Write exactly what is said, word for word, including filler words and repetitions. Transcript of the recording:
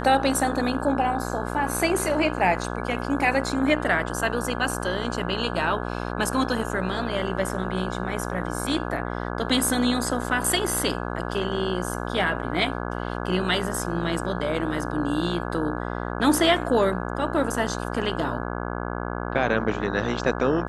Tava pensando também em comprar um sofá sem ser o retrátil, porque aqui em casa tinha um retrátil, sabe? Eu usei bastante, é bem legal, mas como eu tô reformando e ali vai ser um ambiente mais pra visita, tô pensando em um sofá sem ser aqueles que abre, né? Queria um mais assim, um mais moderno, mais bonito. Não sei a cor. Qual cor você acha que fica legal? Caramba, Juliana, a gente tá tão